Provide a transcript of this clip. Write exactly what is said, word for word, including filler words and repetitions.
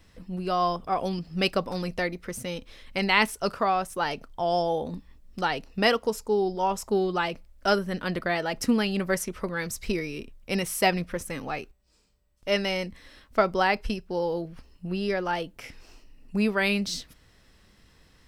we all are on make up only thirty percent. And that's across like all like medical school, law school, like other than undergrad, like Tulane University programs, period. And it's seventy percent white. And then for Black people, we are like, we range